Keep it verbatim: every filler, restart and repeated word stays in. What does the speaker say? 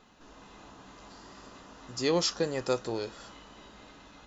девушка не татуев